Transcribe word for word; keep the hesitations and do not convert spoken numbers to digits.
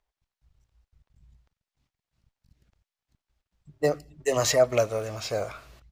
De- demasiada plata, demasiada.